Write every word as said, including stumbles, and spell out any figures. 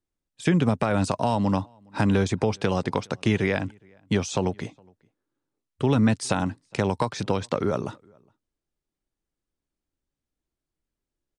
Syntymäpäivänsä aamuna hän löysi postilaatikosta kirjeen, jossa luki: "Tule metsään kello kaksitoista yöllä."